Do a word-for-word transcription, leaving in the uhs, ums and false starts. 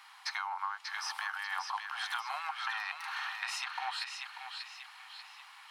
Parce qu'on aurait pu espérer encore plus de monde, mais les circonstances.